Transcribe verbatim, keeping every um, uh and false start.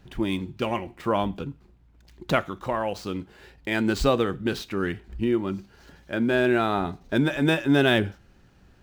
between Donald Trump and Tucker Carlson and this other mystery human. And then, uh, and, th- and then, and then I